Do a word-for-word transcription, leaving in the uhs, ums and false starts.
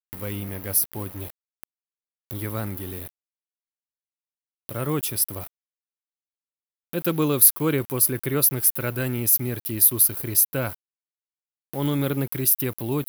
во имя Господне. Евангелие. Пророчество. Это было вскоре после крестных страданий и смерти Иисуса Христа. Он умер на кресте плотью